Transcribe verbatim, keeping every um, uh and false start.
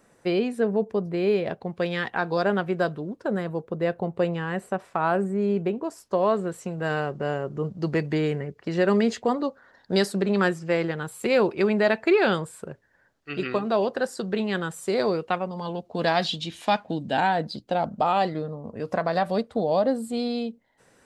vez eu vou poder acompanhar, agora na vida adulta, né? Vou poder acompanhar essa fase bem gostosa, assim, da, da- do, do bebê, né? Porque geralmente quando minha sobrinha mais velha nasceu, eu ainda era criança. E Uhum. quando a outra sobrinha nasceu, eu estava numa loucuragem de faculdade, trabalho. no- Eu trabalhava oito horas